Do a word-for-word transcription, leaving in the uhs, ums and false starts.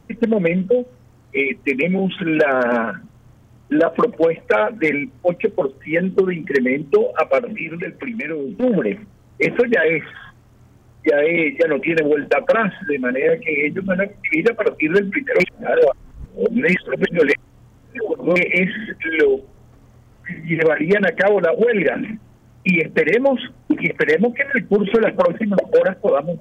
En este momento eh, tenemos la, la propuesta del ocho por ciento de incremento a partir del primero de octubre. Eso ya es, ya es, ya no tiene vuelta atrás, de manera que ellos van a adquirir a partir del primero de octubre. Es lo que llevarían a cabo la huelga. Y esperemos, y esperemos que en el curso de las próximas horas podamos